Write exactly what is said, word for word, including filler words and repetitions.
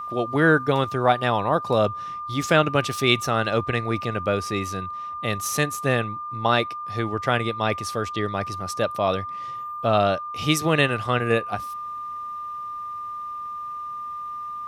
what we're going through right now in our club, you found a bunch of feeds on opening weekend of bow season, and since then, Mike, who we're trying to get Mike his first deer, Mike is my stepfather, uh, he's went in and hunted it. I